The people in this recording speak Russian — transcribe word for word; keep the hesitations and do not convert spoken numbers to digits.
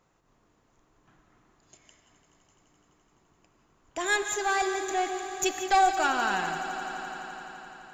Танцевальный трек ТикТока.